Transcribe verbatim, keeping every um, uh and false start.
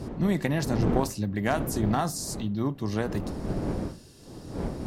Ну и, конечно же, после облигаций у нас идут уже такие